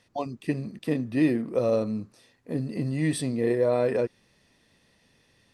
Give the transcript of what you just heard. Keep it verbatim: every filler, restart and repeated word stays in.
one can can do um, in in using A I.